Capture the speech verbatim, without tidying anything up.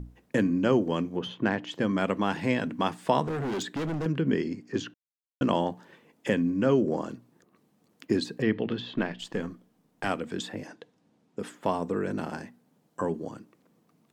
and no one will snatch them out of my hand. My Father who has given them to me is greater than all, and no one is able to snatch them out of his hand. The Father and I are one.